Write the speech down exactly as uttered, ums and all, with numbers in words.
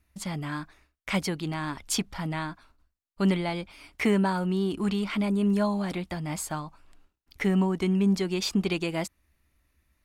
자나 가족이나 지파나 오늘날 그 마음이 우리 하나님 여호와를 떠나서 그 모든 민족의 신들에게 가